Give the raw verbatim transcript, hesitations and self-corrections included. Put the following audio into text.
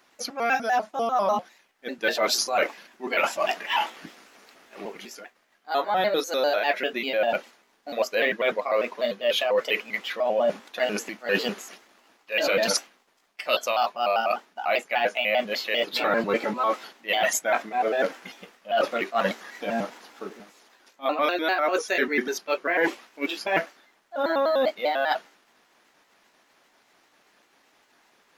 And Deathstar's just like, we're gonna find out. And what would you say? Uh, mine was uh, after the uh, almost every rebel Harley Quinn and Deathstar were taking control and turning into versions. Deathstar just cuts off uh, the ice guy's hand and shit. Trying to wake him up. Yeah, snap him out of it. Yeah, that was pretty funny. Yeah, it's pretty good. Um, other than that, I would say read this book, right? What would you say? Uh, yeah.